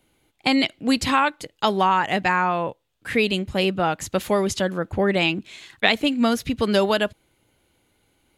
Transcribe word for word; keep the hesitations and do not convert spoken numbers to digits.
And we talked a lot about creating playbooks before we started recording. I think most people know what a